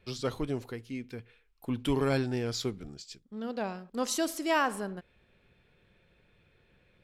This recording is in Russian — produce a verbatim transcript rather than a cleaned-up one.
Уже заходим в какие-то культуральные особенности. Ну да, но все связано.